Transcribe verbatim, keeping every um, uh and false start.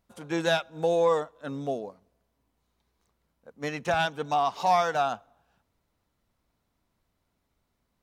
to do that more and more. Many times in my heart, I